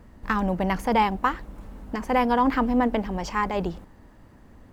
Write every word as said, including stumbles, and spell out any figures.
อ้าวหนูเป็นนักแสดงปะนักแสดงก็ต้องทำให้มันเป็นธรรมชาติได้ดิ